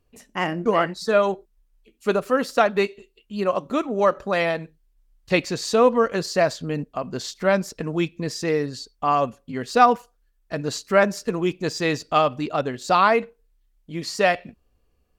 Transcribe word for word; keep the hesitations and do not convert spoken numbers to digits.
And sure. And so for the first time, they, you know, a good war plan takes a sober assessment of the strengths and weaknesses of yourself and the strengths and weaknesses of the other side. You set